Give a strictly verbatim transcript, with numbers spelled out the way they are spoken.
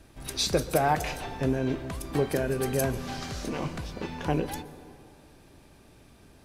step back and then look at it again, you know, so kind of